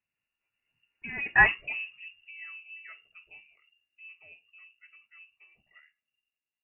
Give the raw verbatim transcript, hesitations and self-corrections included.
I